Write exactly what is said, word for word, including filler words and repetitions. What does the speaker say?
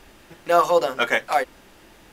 No, hold on. Okay. All right.